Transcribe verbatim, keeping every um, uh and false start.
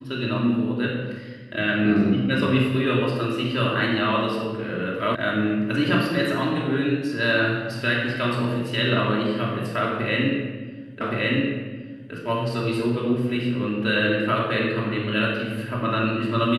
runtergenommen wurde. Ähm, ist nicht Mhm. mehr so wie früher, wo es dann sicher ein Jahr oder so gebraucht. Ähm, also ich habe es mir jetzt angewöhnt, äh, ist vielleicht nicht ganz offiziell, aber ich habe jetzt V P N. V P N, das brauche ich sowieso beruflich und äh, mit V P N kann man eben relativ, hat man dann, ist man dann